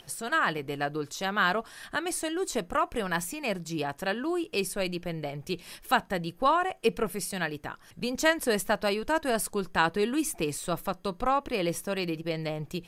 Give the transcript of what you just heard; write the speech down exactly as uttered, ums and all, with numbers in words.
personale della Dolce Amaro ha messo in luce proprio una sinergia tra lui e i suoi dipendenti, fatta di cuore e professionalità. Vincenzo è stato aiutato e ascoltato e lui stesso ha fatto proprie le storie dei dipendenti,